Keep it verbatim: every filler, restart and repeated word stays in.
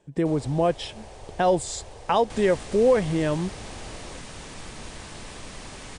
there was much else out there for him.